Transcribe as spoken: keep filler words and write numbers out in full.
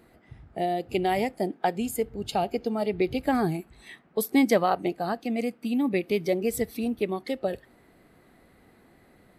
किनायतन अदी से पूछा कि तुम्हारे बेटे कहाँ हैं? उसने जवाब में कहा कि मेरे तीनों बेटे जंगे सिफ़ीन के मौके पर